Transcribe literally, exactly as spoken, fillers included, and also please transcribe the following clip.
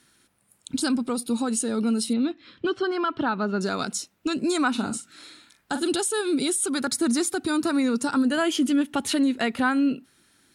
czy tam po prostu chodzi sobie oglądać filmy, no to nie ma prawa zadziałać. No nie ma szans. A tymczasem jest sobie ta czterdziesta piąta minuta, a my dalej siedzimy wpatrzeni w ekran,